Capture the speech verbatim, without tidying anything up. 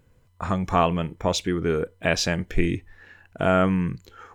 hung parliament, possibly with the S N P. Um,